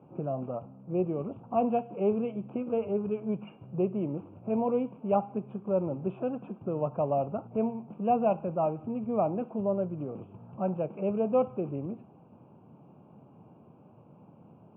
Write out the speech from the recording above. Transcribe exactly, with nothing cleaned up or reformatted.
planda veriyoruz. Ancak evre iki ve evre üç dediğimiz hemoroid yastıkçıklarının dışarı çıktığı vakalarda hem lazer tedavisini güvenle kullanabiliyoruz. Ancak evre dört dediğimiz